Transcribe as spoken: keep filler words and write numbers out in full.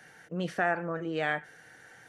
mi fermo lì, ecco.